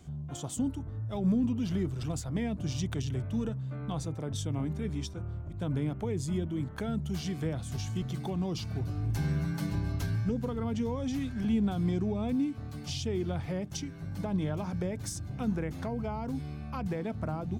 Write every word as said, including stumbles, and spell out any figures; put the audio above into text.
Nosso assunto é o mundo dos livros, lançamentos, dicas de leitura, nossa tradicional entrevista e também a poesia do Encantos Diversos. Fique conosco. No programa de hoje, Lina Meruane, Sheila Hett, Daniela Arbex, André Calgaro, Adélia Prado